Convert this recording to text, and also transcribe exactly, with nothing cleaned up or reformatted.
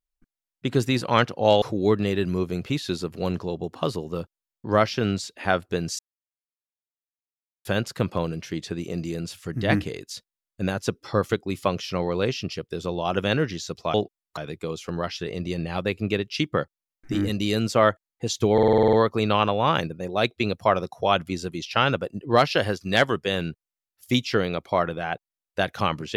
because these aren't all coordinated moving pieces of one global puzzle. The Russians have been defense componentry to the Indians for mm-hmm. decades, and that's a perfectly functional relationship. There's a lot of energy supply that goes from Russia to India. Now they can get it cheaper. The mm-hmm. Indians are historically non-aligned, and they like being a part of the Quad vis-a-vis China, but Russia has never been featuring a part of that that conversation.